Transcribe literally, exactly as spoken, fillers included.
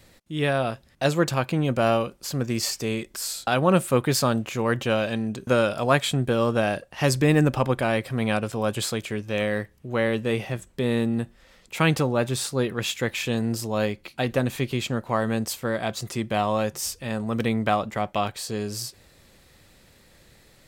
Yeah. As we're talking about some of these states, I want to focus on Georgia and the election bill that has been in the public eye coming out of the legislature there, where they have been trying to legislate restrictions like identification requirements for absentee ballots and limiting ballot drop boxes.